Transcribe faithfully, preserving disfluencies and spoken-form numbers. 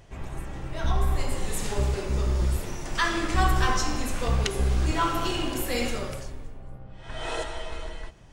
We are all sent to this world for a purpose, and we can't achieve this purpose without Him who sent us.